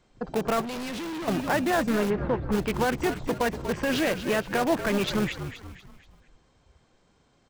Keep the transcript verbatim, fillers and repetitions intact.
Управление жильем обязаны ли собственники квартир вступать в ТСЖ и от кого в конечном счете?